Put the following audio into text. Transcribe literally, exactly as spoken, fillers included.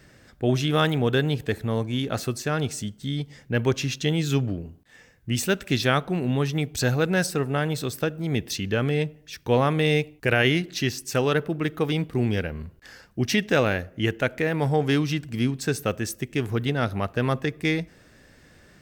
používání moderních technologií a sociálních sítí nebo čištění zubů. Výsledky žákům umožní přehledné srovnání s ostatními třídami, školami, kraji či s celorepublikovým průměrem. Učitelé je také mohou využít k výuce statistiky v hodinách matematiky,